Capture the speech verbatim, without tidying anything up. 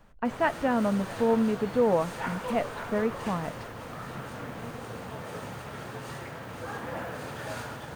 I sat down on the form near the door and kept very quiet.